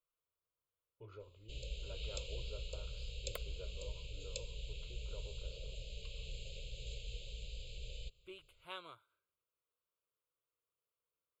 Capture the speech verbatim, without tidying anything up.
Aujourd'hui, la gare Rosa Parks et ses abords nord occupent leur emplacement. Big Hammer.